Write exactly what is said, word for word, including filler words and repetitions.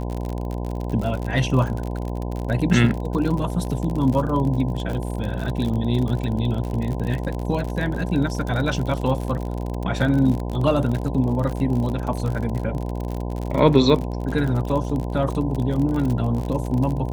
تبقى عايش لوحدك، فاكيد مش مم. هتبقى كل يوم بقى فاست فود من بره ونجيب مش عارف آه، اكل من منين واكل منين واكل منين. انت محتاج في وقت تعمل اكل لنفسك على الاقل عشان تعرف توفر، وعشان غلط انك تاكل من بره كتير ومواد الحافظه والحاجات دي، فاهم؟ اه بالظبط. فكره انك تقف تعرف تطبخ دي عموما، او انك تقف في المطبخ